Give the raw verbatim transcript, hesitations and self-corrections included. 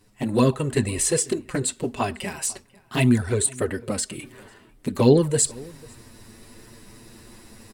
and welcome to the Assistant Principal Podcast. I'm your host, Frederick Buskey. The goal of this